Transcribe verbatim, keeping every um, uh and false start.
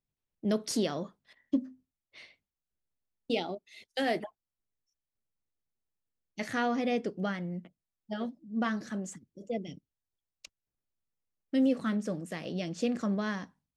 นกเขียวเขียวเออจะเข้าให้ได้ทุกวันแล้วบางคำศัพท์ก็จะแบบไม่มีความสงสัยอย่างเช่นคำว่า